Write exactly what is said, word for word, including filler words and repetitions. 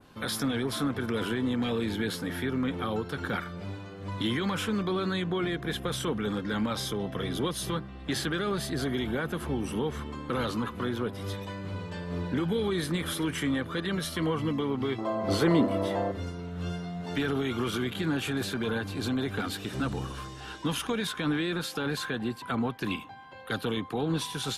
остановился на предложении малоизвестной фирмы «Аутокар». Ее машина была наиболее приспособлена для массового производства и собиралась из агрегатов и узлов разных производителей. Любого из них в случае необходимости можно было бы заменить. Первые грузовики начали собирать из американских наборов. Но вскоре с конвейера стали сходить АМО три, который полностью состоял